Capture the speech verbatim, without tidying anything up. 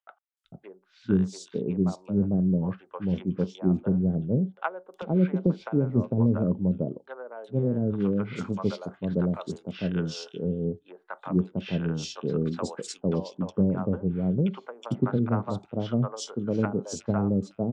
Więc, więc nie mamy, mamy możliwości, możliwości wymiany, ale to też, ale to też zależy od modelu. od modelu. Generalnie, Generalnie w wyższych modelach jest ta pamięć, jest ta pamięć, jest ta pamięć w całości do, do wymiany. I tutaj ważna sprawa, technologia zaleca